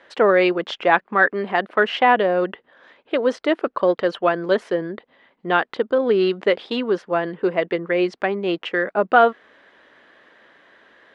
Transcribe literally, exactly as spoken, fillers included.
story which Jack Martin had foreshadowed, it was difficult as one listened not to believe that he was one who had been raised by nature above